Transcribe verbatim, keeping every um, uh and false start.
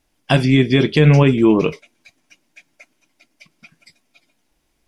Ad yidir kan wayyur.